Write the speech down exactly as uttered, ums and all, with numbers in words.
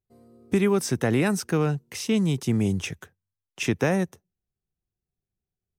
Перевод с итальянского Ксении Тименчик. Читает